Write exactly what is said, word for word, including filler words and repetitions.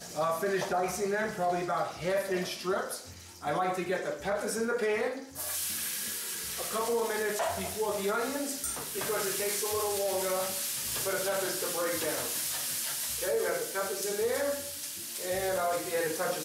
Uh, finish dicing them, probably about half inch strips. I like to get the peppers in the pan a couple of minutes before the onions because it takes a little longer for the peppers to break down. Okay, we have the peppers in there, and I like to add a touch of